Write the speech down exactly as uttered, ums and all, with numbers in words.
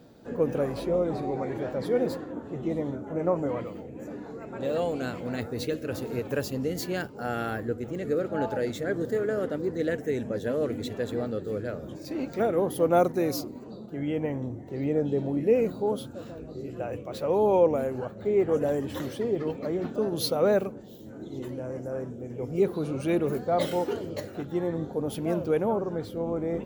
Contradicciones y con manifestaciones que tienen un enorme valor. Le ha dado una, una especial tras, eh, trascendencia a lo que tiene que ver con lo tradicional, porque usted ha hablado también del arte del payador que se está llevando a todos lados. Sí, claro, son artes que vienen, que vienen de muy lejos, eh, la del payador, la del huasquero, la del yuyero, hay todo un saber, eh, la, de, la de, de los viejos yuyeros de campo que tienen un conocimiento enorme sobre